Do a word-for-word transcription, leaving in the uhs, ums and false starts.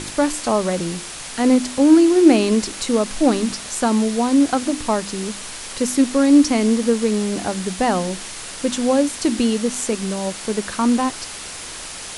expressed already, and it only remained to appoint some one of the party to superintend the ringing of the bell, which was to be the signal for the combat